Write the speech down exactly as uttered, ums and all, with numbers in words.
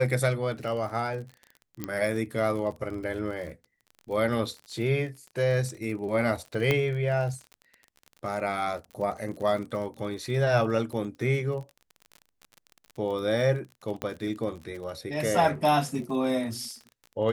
que salgo de trabajar, me he dedicado a aprenderme buenos chistes y buenas trivias para cua- en cuanto coincida hablar contigo, poder competir contigo. Así Qué que sarcástico es. hoy